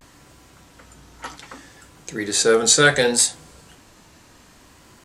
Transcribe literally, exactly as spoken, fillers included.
Three to seven seconds.